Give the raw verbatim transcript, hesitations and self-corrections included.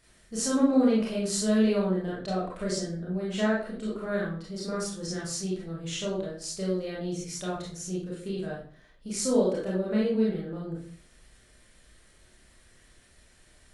The summer morning came slowly on in that dark prison, and when Jacques could look round, his master was now sleeping on his shoulder, still the uneasy starting sleep of fever. He saw that there were many women among them.